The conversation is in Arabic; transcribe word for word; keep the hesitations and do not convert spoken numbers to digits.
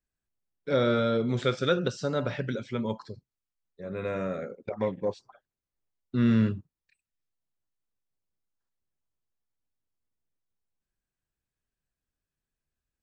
آه مسلسلات، بس انا بحب الافلام اكتر. يعني انا لما بف... امم